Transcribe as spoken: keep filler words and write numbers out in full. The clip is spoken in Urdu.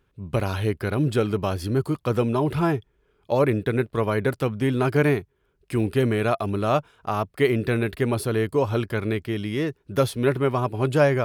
براہ کرم جلد بازی میں کوئی قدم نہ اٹھائیں اور انٹرنیٹ پرووائڈر تبدیل نہ کریں کیونکہ میرا عملہ آپ کے انٹرنیٹ کے مسئلے کو حل کرنے کے لیے دس منٹ میں وہاں پہنچ جائے گا۔